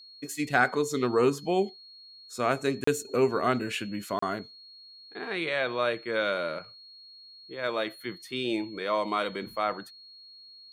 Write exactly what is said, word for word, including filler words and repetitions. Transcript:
sixty tackles in the Rose Bowl. So I think this over-under should be fine. Eh, yeah, like uh, yeah, like fifteen. They all might have been five or ten.